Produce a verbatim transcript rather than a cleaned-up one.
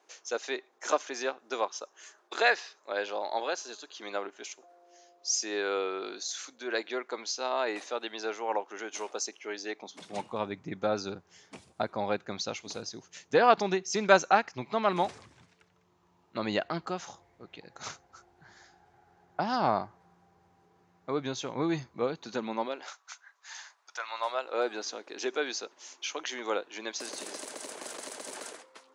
Ça fait grave plaisir de voir ça. Bref, ouais, genre en vrai, c'est le truc qui m'énerve le plus, je trouve. C'est euh, se foutre de la gueule comme ça et faire des mises à jour alors que le jeu est toujours pas sécurisé, qu'on se retrouve encore avec des bases hack en raid comme ça, je trouve ça assez ouf. D'ailleurs, attendez, c'est une base hack, donc normalement. Non, mais il y a un coffre. Ok, d'accord. Ah Ah ouais, bien sûr, oui, oui, bah ouais, totalement normal. Totalement normal, ouais, bien sûr, ok, j'avais pas vu ça. Je crois que j'ai vu, voilà, j'ai une M seize utilisée.